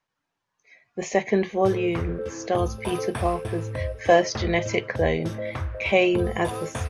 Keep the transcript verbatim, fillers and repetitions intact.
The second volume stars Peter Parker's first genetic clone, Kaine, as the